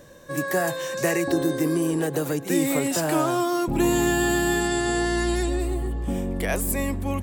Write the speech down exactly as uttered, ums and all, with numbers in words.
Fica, darei tudo de mim, nada vai te faltar. Descobri que assim por